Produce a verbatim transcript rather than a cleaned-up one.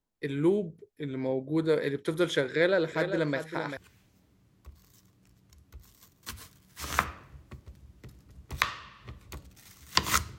اللوب اللي موجودة اللي بتفضل شغالة لحد لما يتحقق.